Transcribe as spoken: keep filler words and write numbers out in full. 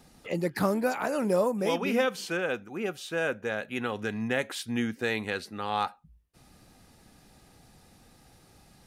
And the conga, I don't know. Maybe. Well, we have said we have said that, you know, the next new thing has not